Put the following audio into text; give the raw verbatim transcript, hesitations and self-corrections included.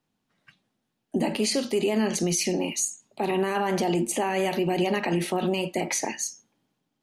D'aquí sortirien els missioners, per anar a evangelitzar i arribarien a Califòrnia i Texas.